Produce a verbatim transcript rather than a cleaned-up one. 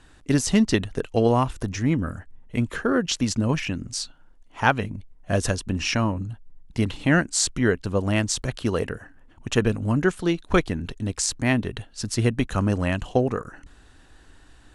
It is hinted that Olaf the Dreamer encouraged these notions, having, as has been shown, the inherent spirit of a land speculator, which had been wonderfully quickened and expanded since he had become a landholder.